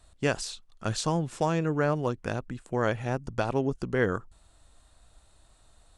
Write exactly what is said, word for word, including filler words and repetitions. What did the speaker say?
Yes, I saw him flying around like that before I had the battle with the bear.